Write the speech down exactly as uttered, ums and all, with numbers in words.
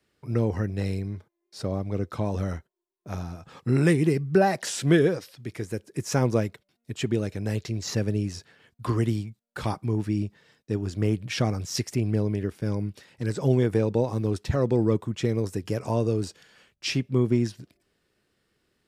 know her name, so I'm going to call her uh, Lady Blacksmith, because that it sounds like it should be like a nineteen seventies gritty cop movie that was made, shot on sixteen millimeter film, and it's only available on those terrible Roku channels that get all those cheap movies.